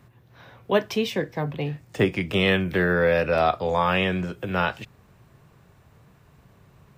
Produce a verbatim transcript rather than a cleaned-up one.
What t-shirt company? Take a gander at uh, Lions, not